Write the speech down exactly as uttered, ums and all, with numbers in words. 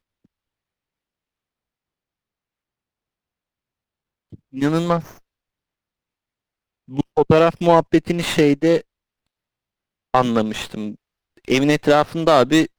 İnanılmaz. Bu fotoğraf muhabbetini şeyde anlamıştım. Evin etrafında abi